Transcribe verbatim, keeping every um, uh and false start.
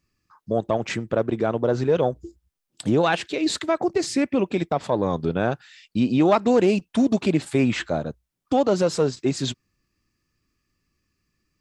montar um time para brigar no Brasileirão. E eu acho que é isso que vai acontecer pelo que ele tá falando, né? E, e eu adorei tudo que ele fez, cara. Todas essas esses